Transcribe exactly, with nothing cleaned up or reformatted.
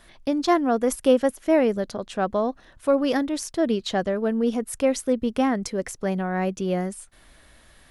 In general, this gave us very little trouble, for we understood each other when we had scarcely begun to explain our ideas.